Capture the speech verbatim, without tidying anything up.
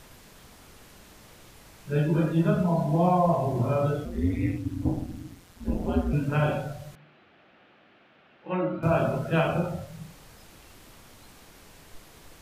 ليؤدبن الله هذا السبيل الفاجر والفاجر كافر